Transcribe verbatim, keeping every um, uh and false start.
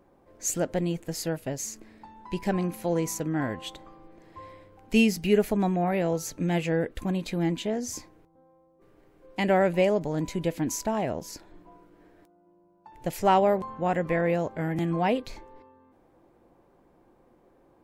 slip beneath the surface, becoming fully submerged. These beautiful memorials measure twenty-two inches and are available in two different styles. The flower water burial urn in white